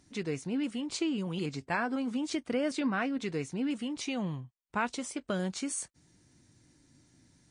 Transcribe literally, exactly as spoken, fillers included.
de dois mil e vinte e um e editado em vinte e três de maio de dois mil e vinte e um. Participantes: